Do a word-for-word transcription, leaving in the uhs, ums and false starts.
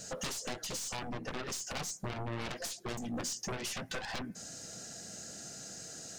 This touches sounded really stressed when we were explaining the situation to him.